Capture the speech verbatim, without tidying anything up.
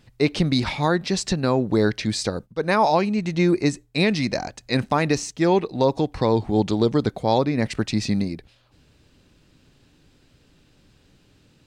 It can be hard just to know where to start. But now all you need to do is Angie that and find a skilled local pro who will deliver the quality and expertise you need.